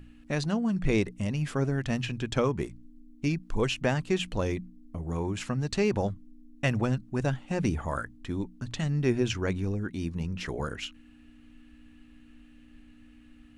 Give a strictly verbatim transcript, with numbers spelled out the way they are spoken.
As no one paid any further attention to Toby, he pushed back his plate, arose from the table, and went with a heavy heart to attend to his regular evening chores.